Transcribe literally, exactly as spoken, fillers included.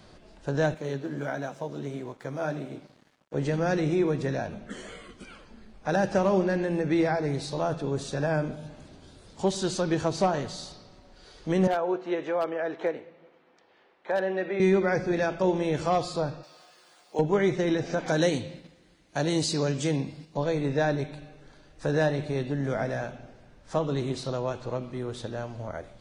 فذاك يدل على فضله وكماله وجماله وجلاله. ألا ترون أن النبي عليه الصلاة والسلام خصص بخصائص، منها أوتي جوامع الكلم. كان النبي يبعث إلى قومه خاصة، وبعث إلى الثقلين الإنس والجن وغير ذلك، فذلك يدل على فضله صلوات ربي وسلامه عليه.